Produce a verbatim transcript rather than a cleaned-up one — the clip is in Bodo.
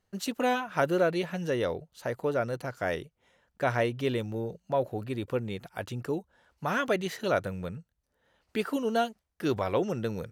मानसिफ्रा हादोरारि हान्जायाव सायख'जानो थाखाय गाहाय गेलेमु मावख'गिरिफोरनि आथिंखौ माबायदि सोलादोंमोन, बेखौ नुना गोबाल' मोनदोंमोन!